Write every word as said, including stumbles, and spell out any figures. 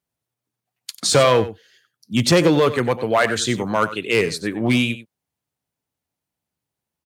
So you take a look at what the wide receiver market is. We